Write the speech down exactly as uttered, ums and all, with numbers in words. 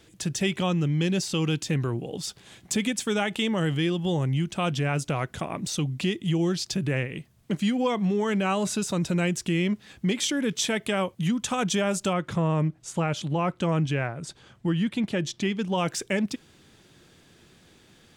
to take on the Minnesota Timberwolves. Tickets for that game are available on utah jazz dot com, so get yours today. If you want more analysis on tonight's game, make sure to check out utah jazz dot com slash locked on jazz, where you can catch David Locke's empty...